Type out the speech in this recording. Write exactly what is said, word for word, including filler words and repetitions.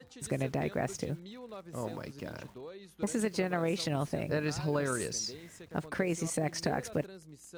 It's going to digress too. Oh my god. This is a generational thing. That is hilarious. Of crazy sex talks, but